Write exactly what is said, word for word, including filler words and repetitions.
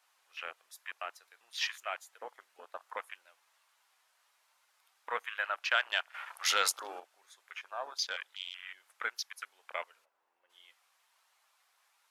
вже з п'ятнадцяти, ну з шістнадцяти років, бо там профільне, профільне навчання вже з другого курсу починалося, і в принципі це було правильно.